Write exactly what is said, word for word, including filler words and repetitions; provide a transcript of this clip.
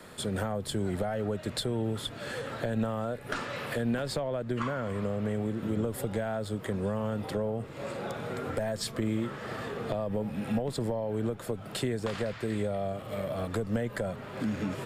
and how to evaluate the tools, and uh, and that's all I do now. You know what I mean? We, we look for guys who can run, throw, bat speed, uh, but most of all, we look for kids that got the uh, a good makeup. Mm-hmm.